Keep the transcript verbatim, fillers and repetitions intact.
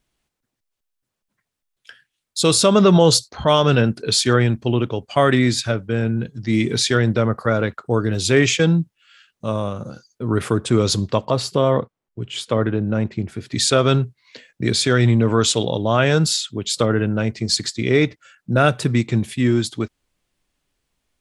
So some of the most prominent Assyrian political parties have been the Assyrian Democratic Organization, uh, referred to as Mtaqasta, which started in nineteen fifty-seven, the Assyrian Universal Alliance, which started in nineteen sixty-eight, not to be confused with